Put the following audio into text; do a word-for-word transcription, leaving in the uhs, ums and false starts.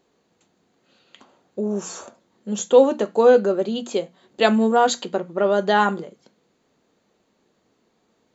уф ну что вы такое говорите прям мурашки по проводам блядь